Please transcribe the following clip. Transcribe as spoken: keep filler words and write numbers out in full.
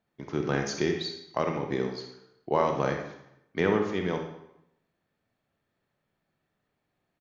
include landscapes, automobiles, wildlife, male or female